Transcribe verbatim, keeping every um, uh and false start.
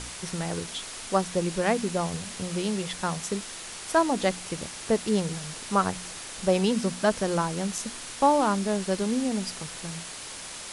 His marriage was deliberated on in the English Council. Some objected that England might, by means of that alliance, fall under the dominion of Scotland.